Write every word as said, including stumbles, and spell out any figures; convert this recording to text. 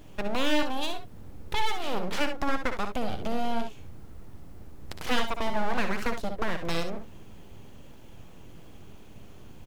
แม่นี้ก็ยังเห็นทำตัวปกติดีใครจะไปรู้หรอว่าเขาคิดแบบนั้น